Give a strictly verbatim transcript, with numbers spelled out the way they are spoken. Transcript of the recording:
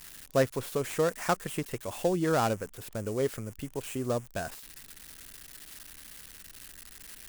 Life was so short, how could she take a whole year out of it to spend away from the people she loved best?